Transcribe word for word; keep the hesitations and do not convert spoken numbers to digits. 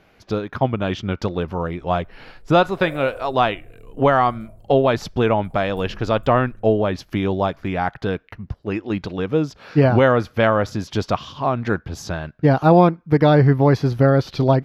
It's a combination of delivery. Like, so that's the thing that, like, where I'm always split on Baelish, because I don't always feel like the actor completely delivers. Yeah. Whereas Varys is just a hundred percent. Yeah, I want the guy who voices Varys to like